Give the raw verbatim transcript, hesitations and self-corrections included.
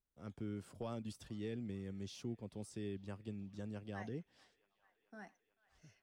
un peu froid, industriel, mais, mais chaud quand on sait bien, bien y regarder. Ouais. ouais.